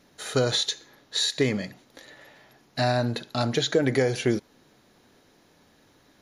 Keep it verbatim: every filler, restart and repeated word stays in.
first steaming. And I'm just going to go through